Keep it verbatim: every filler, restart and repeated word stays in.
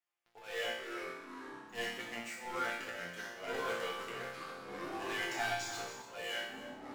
player can control that character, whether they're both here, and they're attached to the player.